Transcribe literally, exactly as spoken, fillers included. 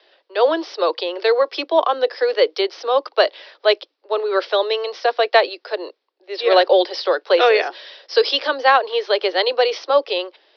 no one's smoking. There were people on the crew that did smoke, but, like, when we were filming and stuff like that, you couldn't, these yeah. were, like, old historic places. Oh, yeah. So he comes out and he's like, is anybody smoking?